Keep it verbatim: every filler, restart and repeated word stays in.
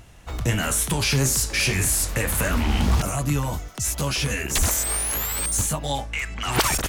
е на сто шест и шест еф ем. Радио сто шест. Само една